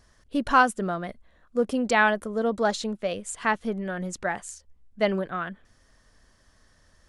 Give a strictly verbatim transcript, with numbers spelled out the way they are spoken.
He paused a moment, looking down at the little blushing face half hidden on his breast, then went on.